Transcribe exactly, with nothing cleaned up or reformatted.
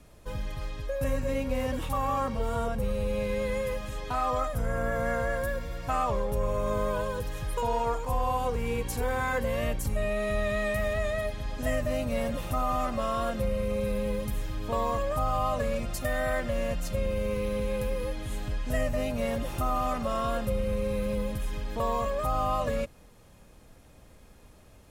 Living in harmony, our earth, our world, for all eternity. Living in harmony, for all eternity. Living in harmony, for all eternity.